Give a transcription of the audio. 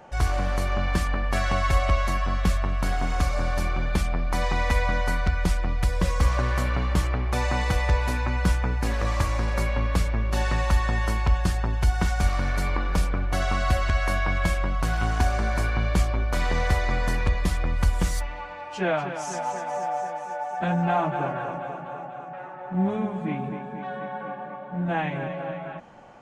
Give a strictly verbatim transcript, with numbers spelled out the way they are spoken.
Just another movie night.